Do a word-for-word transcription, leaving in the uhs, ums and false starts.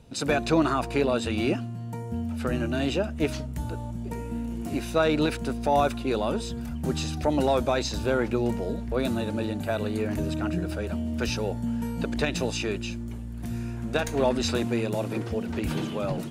It's about two and a half kilos a year for Indonesia. If, if they lift to five kilos, which is from a low base is very doable, we're going to need a million cattle a year into this country to feed them, for sure. The potential is huge. That will obviously be a lot of imported beef as well.